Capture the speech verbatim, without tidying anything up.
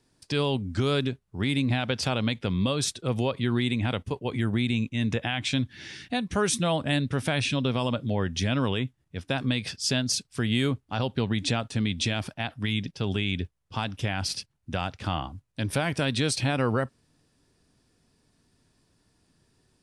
still good reading habits, how to make the most of what you're reading, how to put what you're reading into action, and personal and professional development more generally. If that makes sense for you, I hope you'll reach out to me, Jeff at read to lead podcast dot com. In fact, I just had a rep